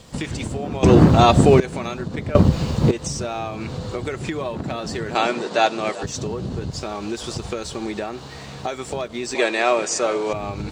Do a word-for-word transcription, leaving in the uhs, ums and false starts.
fifty-four model uh, Ford F one hundred pickup. It's um, I've got a few old cars here at home that Dad and I have restored, but um, this was the first one we done over five years ago now. So um,